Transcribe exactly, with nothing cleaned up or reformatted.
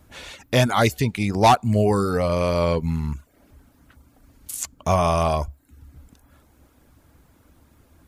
And I think a lot more um, uh,